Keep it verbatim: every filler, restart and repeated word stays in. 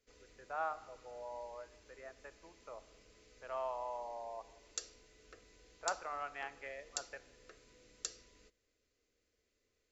questa età, dopo l'esperienza e tutto, però tra l'altro non ho neanche un'alternativa.